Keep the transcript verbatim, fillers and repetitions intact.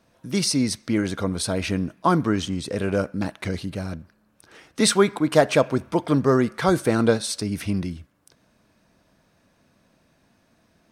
This is Beer is a Conversation. I'm Brews News editor Matt Kirkegaard. This week we catch up with Brooklyn Brewery co-founder Steve Hindy.